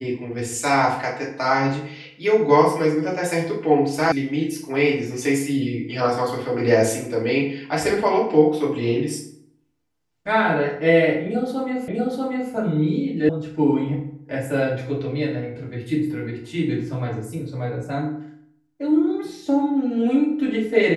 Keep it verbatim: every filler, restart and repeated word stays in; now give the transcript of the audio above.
e conversar, ficar até tarde. E eu gosto, mas muito até certo ponto, sabe? Limites com eles, não sei se em relação à sua família é assim também. Aí você me falou um pouco sobre eles. Cara, é, em relação à minha, em relação à minha família, então, tipo, em- essa dicotomia, né, introvertido, extrovertido, eles são mais assim, eu sou mais assado. Eu não sou muito diferente